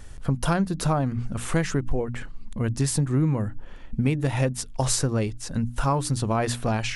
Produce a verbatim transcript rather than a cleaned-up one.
From time to time, a fresh report or a distant rumor made the heads oscillate and thousands of eyes flash